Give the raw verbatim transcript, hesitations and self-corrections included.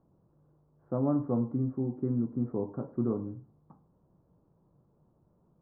someone from Thimphu came looking for Katsudon